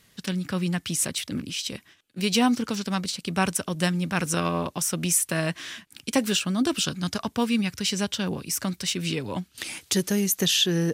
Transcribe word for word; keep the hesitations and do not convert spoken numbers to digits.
czytelnikowi napisać w tym liście. Wiedziałam tylko, że to ma być takie bardzo ode mnie, bardzo osobiste. I tak wyszło, no dobrze, no to opowiem, jak to się zaczęło i skąd to się wzięło. Czy to jest też